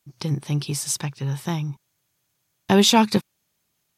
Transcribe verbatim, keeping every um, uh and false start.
didn't think he suspected a thing. I was shocked to